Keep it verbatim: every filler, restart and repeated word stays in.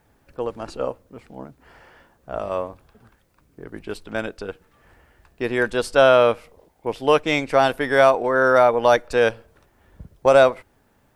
of myself this morning. Uh, give me just a minute to get here. Just uh, was looking, trying to figure out where I would like to, what I